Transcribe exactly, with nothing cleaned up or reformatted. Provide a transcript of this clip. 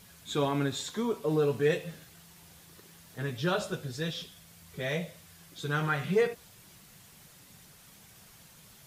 So I'm going to scoot a little bit and adjust the position, okay? So now my hip